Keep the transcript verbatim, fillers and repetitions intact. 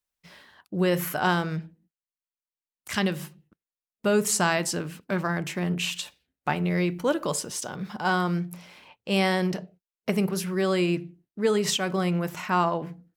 with um, kind of both sides of, of our entrenched binary political system. Um, and I think was really, really struggling with how